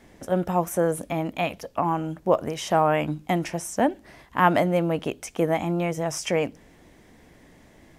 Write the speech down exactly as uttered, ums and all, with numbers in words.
impulses and act on what they're showing interest in, um, and then we get together and use our strength.